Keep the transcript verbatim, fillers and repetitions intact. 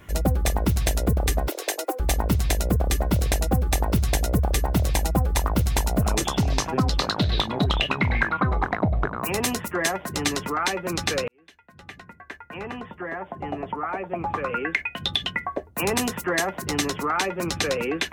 Any stress in this rising phase, any stress in this rising phase, any stress in this rising phase